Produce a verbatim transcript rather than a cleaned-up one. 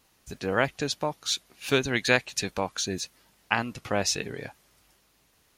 The director's box, further executive boxes, and the press area.